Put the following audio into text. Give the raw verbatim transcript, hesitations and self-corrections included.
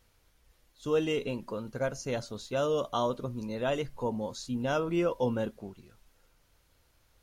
Suele encontrarse asociado a otros minerales como cinabrio o mercurio.